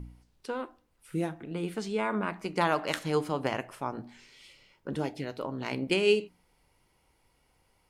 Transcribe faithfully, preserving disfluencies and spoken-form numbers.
ja. levensjaar maakte ik daar ook echt heel veel werk van. Want toen had je dat online date.